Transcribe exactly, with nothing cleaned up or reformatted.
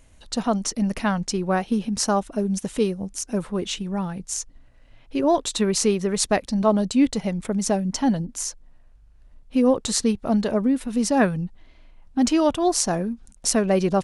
to hunt in the county where he himself owns the fields over which he rides. He ought to receive the respect and honour due to him from his own tenants. He ought to sleep under a roof of his own, and he ought also, so Lady Lovelace